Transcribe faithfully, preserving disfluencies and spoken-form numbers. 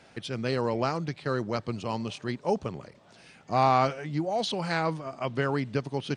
and they are allowed to carry weapons on the street openly. Uh, you also have a very difficult situation.